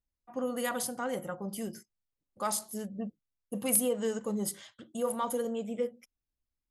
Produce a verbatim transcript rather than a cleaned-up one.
por ligar bastante à letra, ao conteúdo. Gosto de, de- de poesia de, de conteúdos. E houve uma altura da minha vida